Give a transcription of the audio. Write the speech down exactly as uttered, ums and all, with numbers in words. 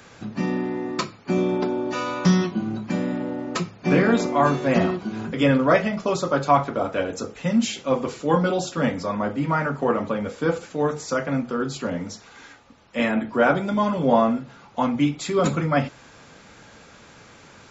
There's our vamp. Again, in the right-hand close-up, I talked about that. It's a pinch of the four middle strings. On my B minor chord, I'm playing the fifth, fourth, second, and third strings, and grabbing them on one. On beat two, I'm putting my